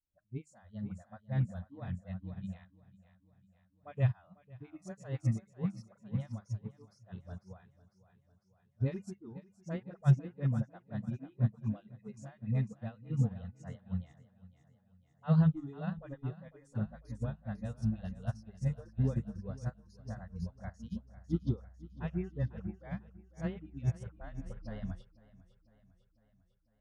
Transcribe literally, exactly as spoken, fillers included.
desa yang mendapatkan bantuan dan bimbingan. Padahal kehidupan saya sendiri sepertinya masih butuh sekali bantuan. Dari situ, saya terpanggil dan menetapkan diri untuk kembali ke desa dengan bekal ilmu yang saya punya. Alhamdulillah pada Pilkada serentak Subang tanggal sembilan belas Desember dua ribu dua puluh satu secara demokrasi, jujur, adil dan terbuka, saya dipilih serta dipercaya masyarakat.